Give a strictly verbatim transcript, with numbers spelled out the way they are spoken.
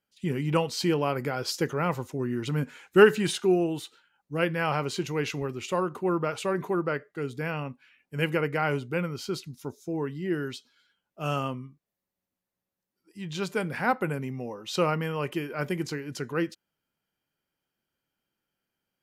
you know, you don't see a lot of guys stick around for four years. I mean, very few schools right now have a situation where the starter quarterback, starting quarterback goes down and they've got a guy who's been in the system for four years. Um, it just doesn't happen anymore. So, I mean, like, it, I think it's a, it's a great